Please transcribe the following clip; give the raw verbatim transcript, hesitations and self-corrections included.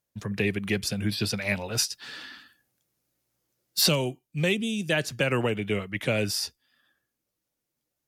from David Gibson, who's just an analyst. So maybe that's a better way to do it, because